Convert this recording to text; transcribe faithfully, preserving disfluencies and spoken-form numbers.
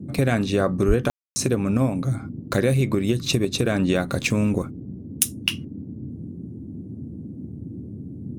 k'erangi ya bururu etakasire munonga kari ahaiguru y'ekicebe ky'erangi ya kacungwa.